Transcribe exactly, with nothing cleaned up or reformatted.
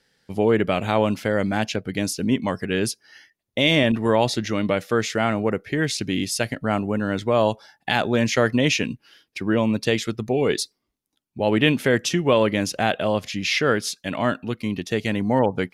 void about how unfair a matchup against a meat market is. And we're also joined by first round and what appears to be second round winner as well at Landshark Nation to reel in the takes with the boys. While we didn't fare too well against at L F G Shirts and aren't looking to take any moral victory